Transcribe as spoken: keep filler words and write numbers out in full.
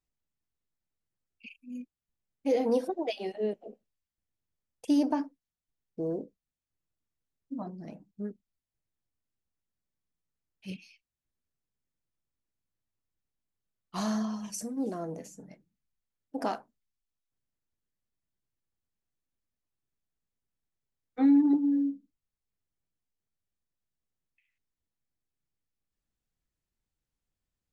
え、じゃあ日本でいうティーバッグはない。うん。え、ああ、そうなんですね。なんか、うーん。